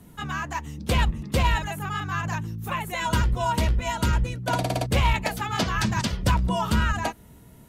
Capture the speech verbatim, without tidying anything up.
Mamada, quebra, quebra essa mamada, faz ela correr pelada, então pega essa mamada, dá porrada.